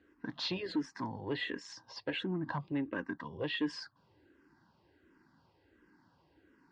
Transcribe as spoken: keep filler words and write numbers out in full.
The cheese was delicious, especially when accompanied by the delicious